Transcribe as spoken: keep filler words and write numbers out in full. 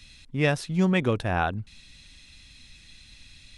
Yes, you may go, Tad.